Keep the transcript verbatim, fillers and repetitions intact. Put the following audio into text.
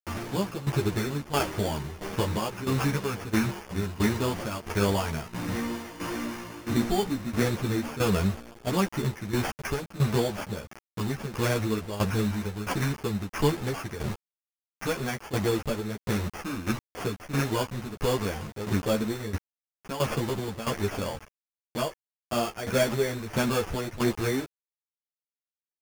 Welcome to the Daily Platform from Bob Jones University in Greenville, South Carolina. Before we begin today's sermon, I'd like to introduce Trenton Goldsmith, a recent graduate of Bob Jones University from Detroit, Michigan. Trenton actually goes by the nickname T, so T, welcome to the program. We're glad to be here. Tell us a little about yourself. Well, uh, I graduated in December of twenty twenty-three